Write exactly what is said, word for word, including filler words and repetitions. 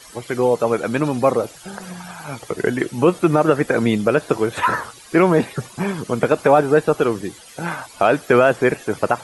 خش جوه طب يأمنوا من بره. يقول لي بص النهارده في تأمين بلاش تخش. قلت له ماشي وانت خدت وعد ازاي شاطر ومشيت. عملت بقى سيرش فتحت